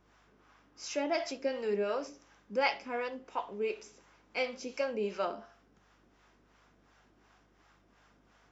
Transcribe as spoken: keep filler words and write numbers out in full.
Shredded Chicken Noodles Blackcurrant Pork Ribs and Chicken Liver